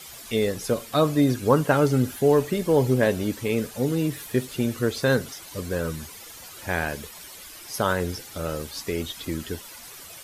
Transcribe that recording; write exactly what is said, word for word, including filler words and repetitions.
And so of these one thousand four people who had knee pain, only fifteen percent of them had signs of stage two to